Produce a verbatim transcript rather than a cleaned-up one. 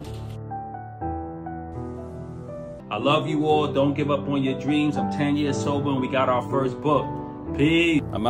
I love you all. Don't give up on your dreams. I'm ten years sober and we got our first book. Peace. I'm out.